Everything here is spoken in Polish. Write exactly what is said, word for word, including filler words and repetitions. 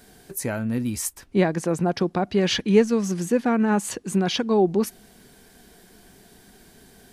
Specjalny list. Jak zaznaczył papież, Jezus wzywa nas z naszego ubóstwa